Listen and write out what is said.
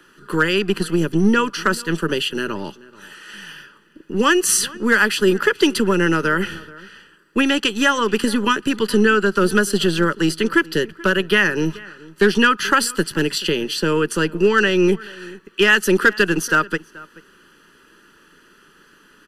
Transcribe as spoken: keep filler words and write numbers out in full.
gray because we have no trust information at all. Once we're actually encrypting to one another, we make it yellow because we want people to know that those messages are at least encrypted. But again, there's no trust that's been exchanged. So it's like warning, yeah, it's encrypted and stuff, but